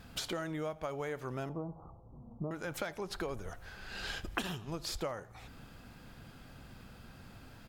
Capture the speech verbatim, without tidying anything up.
Stirring you up by way of remembrance? In fact, let's go there. Let's start.